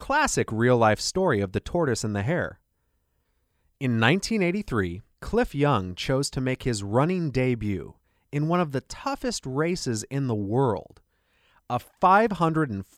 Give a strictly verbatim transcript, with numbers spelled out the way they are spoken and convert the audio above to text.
classic real-life story of the tortoise and the hare. In nineteen eighty-three, Cliff Young chose to make his running debut in one of the toughest races in the world, a five hundred